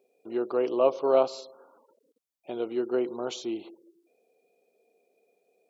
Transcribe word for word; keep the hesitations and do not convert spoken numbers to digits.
of your great love for us and of your great mercy